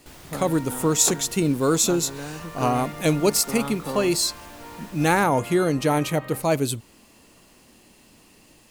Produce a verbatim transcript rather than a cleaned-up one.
Covered the first sixteen verses, uh, and what's taking place now here in John chapter five is